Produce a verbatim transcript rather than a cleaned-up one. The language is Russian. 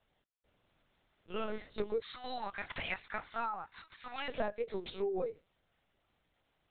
Здрасте, мы шо, как-то я сказала. В смысле, ответил Джой.